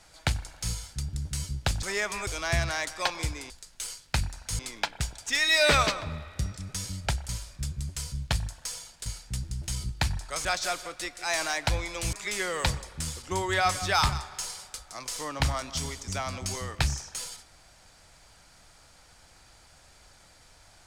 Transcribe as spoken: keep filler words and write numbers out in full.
We have me and I and I come in. in. Till you. Cause Jah shall protect I and I going on clear. The glory of Jah. And the further man through it is on the works.